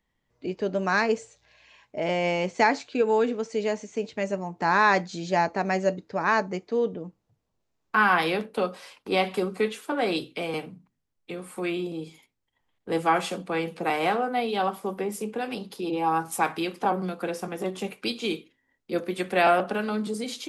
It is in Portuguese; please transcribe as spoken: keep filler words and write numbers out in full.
e tudo mais, é, você acha que hoje você já se sente mais à vontade, já tá mais habituada e tudo? Ah, eu tô. E é aquilo que eu te falei, é, eu fui levar o champanhe pra ela, né? E ela falou bem assim pra mim, que ela sabia o que tava no meu coração, mas eu tinha que pedir. E eu pedi pra ela pra não desistir.